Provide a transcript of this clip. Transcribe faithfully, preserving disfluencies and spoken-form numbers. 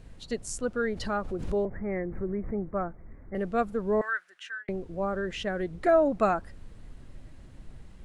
its slippery top with both hands, releasing Buck, and above the roar of the churning water shouted, "Go, Buck!"